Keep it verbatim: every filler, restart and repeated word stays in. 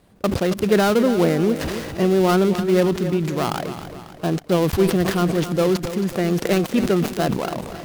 a place to get out of the wind, and we want them to be able to be dry. And so if we can accomplish those two things and keep them fed well,